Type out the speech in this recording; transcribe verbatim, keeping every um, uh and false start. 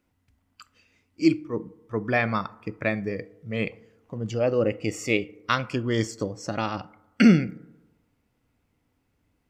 Il pro- problema che prende me come giocatore è che se anche questo sarà